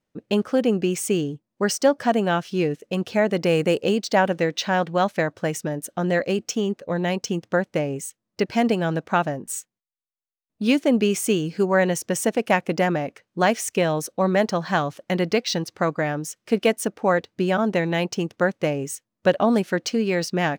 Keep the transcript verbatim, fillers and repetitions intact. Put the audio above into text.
including B C, were still cutting off youth in care the day they aged out of their child welfare placements on their eighteenth or nineteenth birthdays, depending on the province. Youth in B C who were in a specific academic, life skills or mental health and addictions programs could get support beyond their nineteenth birthdays, but only for two years max